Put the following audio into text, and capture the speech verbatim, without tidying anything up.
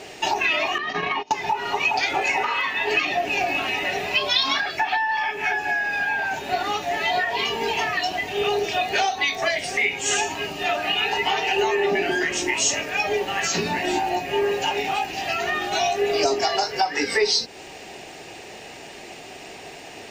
Lovely fish.